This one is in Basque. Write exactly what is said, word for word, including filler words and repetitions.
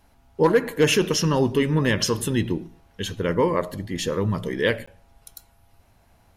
Horrek gaixotasun autoimmuneak sortzen ditu, esaterako artritis erreumatoideak.